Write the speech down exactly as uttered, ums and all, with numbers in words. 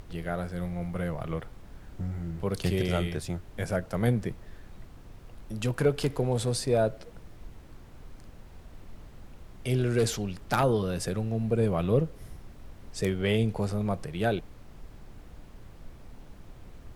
llegar a ser un hombre de valor. Mm, porque, qué interesante, sí. Exactamente. Yo creo que como sociedad, el resultado de ser un hombre de valor se ve en cosas materiales.